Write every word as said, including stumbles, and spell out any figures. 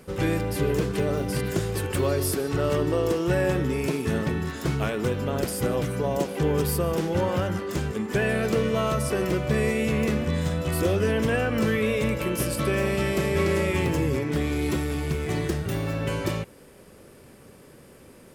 bitter dust. So twice in a millennium I let myself fall for someone and bear the loss and the pain, so their memory can sustain me.